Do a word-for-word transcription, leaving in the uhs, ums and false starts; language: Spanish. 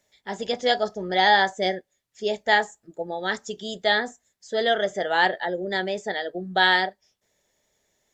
Así que estoy acostumbrada a hacer fiestas como más chiquitas. Suelo reservar alguna mesa en algún bar